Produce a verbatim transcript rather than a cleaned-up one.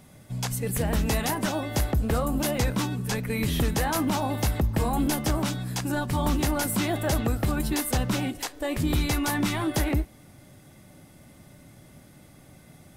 Сердца городов, доброе утро, крыши домов. Комнату заполнила светом и хочется петь такие моменты.